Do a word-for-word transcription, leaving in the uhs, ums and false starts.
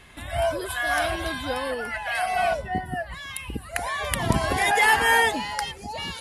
Who's flying the drone?